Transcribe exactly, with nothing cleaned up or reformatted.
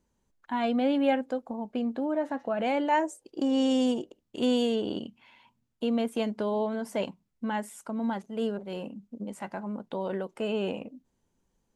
Ahí me divierto, cojo pinturas, acuarelas y, y, y me siento, no sé, más como más libre, y me saca como todo lo que,